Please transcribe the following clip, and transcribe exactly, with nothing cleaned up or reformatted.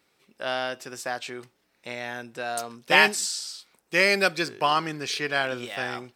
uh, to the statue, and um, that's they, they end up just bombing the shit out of the yeah. thing.